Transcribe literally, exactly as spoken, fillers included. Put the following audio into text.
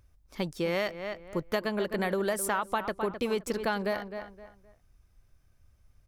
ஐயே, புத்தகங்களுக்கு நடுவுல சாப்பாட்டை கொட்டி வச்சிருக்காங்க.